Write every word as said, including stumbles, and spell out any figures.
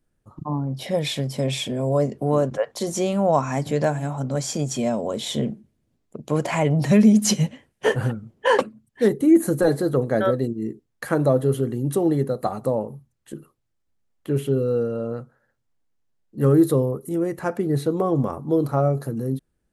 哦，确实确实，我我的至今我还觉得还有很多细节我是不太能理解。对，第一次在这种感觉里看到就是零重力的打斗，就就是有一种，因为它毕竟是梦嘛，梦它可能。